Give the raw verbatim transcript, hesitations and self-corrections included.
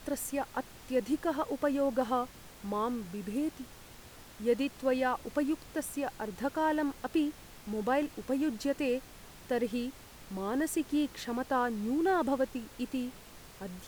यन्त्रस्य अत्यधिकः उपयोगः मां बिभेति। यदि त्वया उपयुक्तस्य अर्धकालम् अपि मोबैल् उपयुज्यते तर्हि मानसिकी क्षमता न्यूना भवति इति अद्य